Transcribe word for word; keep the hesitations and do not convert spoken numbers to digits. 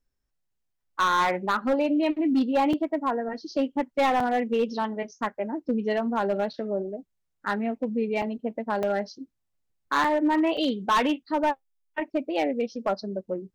আর না হলে এমনি আমি বিরিয়ানি খেতে ভালোবাসি, সেই ক্ষেত্রে আর আমার ভেজ নন ভেজ থাকে না, তুমি যেরকম ভালোবাসো বললে আমিও খুব বিরিয়ানি খেতে ভালোবাসি। আর মানে এই বাড়ির খাবার খেতেই আমি বেশি পছন্দ করি।